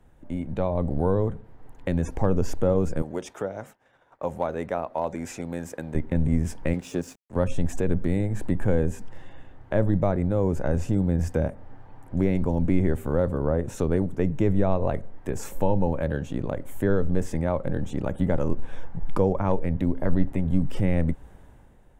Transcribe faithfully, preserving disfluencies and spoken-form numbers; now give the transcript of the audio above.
eat dog world, and it's part of the spells and witchcraft of why they got all these humans in, the, in these anxious, rushing state of beings, because everybody knows as humans that we ain't gonna be here forever, right? So they, they give y'all like this FOMO energy, like fear of missing out energy. Like you gotta go out and do everything you can.